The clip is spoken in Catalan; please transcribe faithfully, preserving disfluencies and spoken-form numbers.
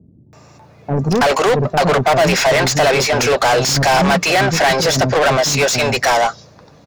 El grup agrupava diferents televisions locals que emetien franges de programació sindicada.